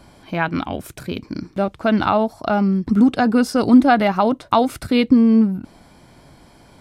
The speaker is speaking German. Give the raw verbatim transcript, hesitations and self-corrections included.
Herden auftreten. Dort können auch ähm, Blutergüsse unter der Haut auftreten.